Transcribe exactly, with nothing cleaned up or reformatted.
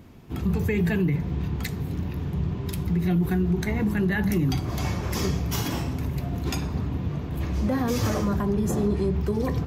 Untuk vegan deh. Tipikal bukan kayaknya bukan daging ini. Dan kalau makan di sini itu